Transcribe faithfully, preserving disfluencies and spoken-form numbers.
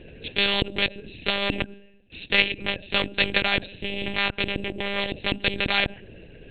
It's filled with some statement, something that I've seen happen in the world, something that I've